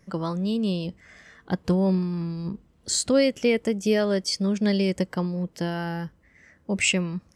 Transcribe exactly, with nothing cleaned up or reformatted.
волнений о том, стоит ли это делать, нужно ли это кому-то. В общем,